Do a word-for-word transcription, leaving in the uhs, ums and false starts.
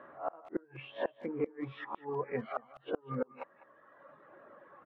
upper secondary school infrastructure.